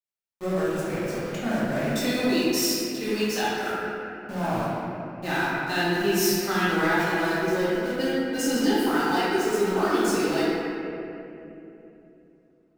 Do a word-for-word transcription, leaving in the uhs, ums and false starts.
Reverse, it's a return, right? Two weeks. Two weeks after. Wow. Yeah, and he's trying to rationalize. He's like, this is different. Like, this is an emergency. Like,